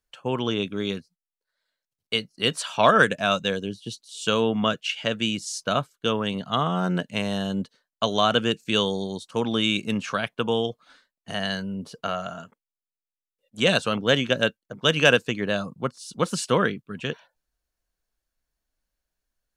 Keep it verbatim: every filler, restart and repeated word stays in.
totally agree. It, it it's hard out there. There's just so much heavy stuff going on, and a lot of it feels totally intractable. And uh, yeah, so I'm glad you got. I'm glad you got it figured out. What's what's the story, Bridget?